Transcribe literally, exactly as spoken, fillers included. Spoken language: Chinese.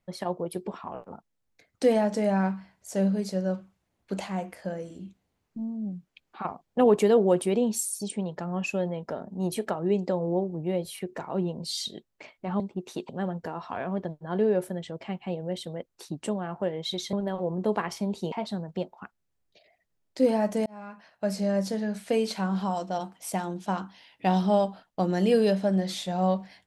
效果就不好了。对呀，对呀，所以会觉得不太可以。嗯，好，那我觉得我决定吸取你刚刚说的那个，你去搞运动，我五月去搞饮食，然后体体慢慢搞好，然后等到六月份的时候，看看有没有什么体重啊，或者是什么呢，我们都把身体态上的变化。对呀，对呀，我觉得这是非常好的想法。然后我们六月份的时候